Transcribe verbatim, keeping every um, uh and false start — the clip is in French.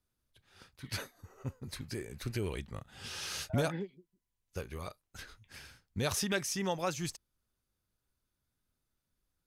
Tout, tout, est, tout est au rythme. Mer- ah, tu vois. Merci Maxime, embrasse Justine.